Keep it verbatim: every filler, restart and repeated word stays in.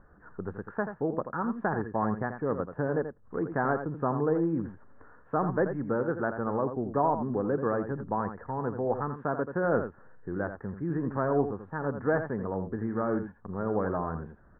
with the successful but unsatisfying capture of a turnip, three carrots and some leaves. Some veggie burgers left in a local garden were liberated by carnivore hunt saboteurs, who left confusing trails of salad dressing along busy roads and railway lines.